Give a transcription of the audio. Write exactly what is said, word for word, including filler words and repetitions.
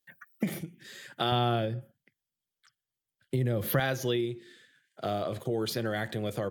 uh, you know, Frasley, uh, of course, interacting with our